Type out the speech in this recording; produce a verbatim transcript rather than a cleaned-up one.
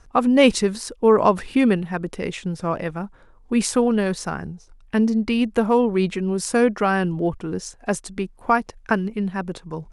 Of natives or of human habitations, however, we saw no signs, and indeed the whole region was so dry and waterless as to be quite uninhabitable.